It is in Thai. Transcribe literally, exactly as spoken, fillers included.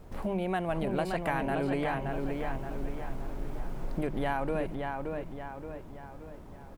พรุ่งนี้มันวันหยุดราชการนะรู้หรือยังหยุดยาวด้วยยาวด้วยยาวด้วยยาวด้วย